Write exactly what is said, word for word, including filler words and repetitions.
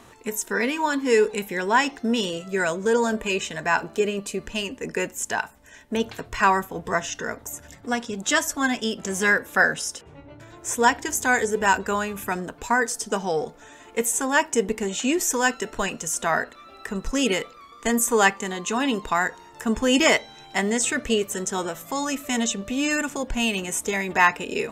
It's for anyone who, if you're like me, you're a little impatient about getting to paint the good stuff. Make the powerful brush strokes, like you just want to eat dessert first. Selective start is about going from the parts to the whole. It's selected because you select a point to start, complete it, then select an adjoining part, complete it, and this repeats until the fully finished beautiful painting is staring back at you.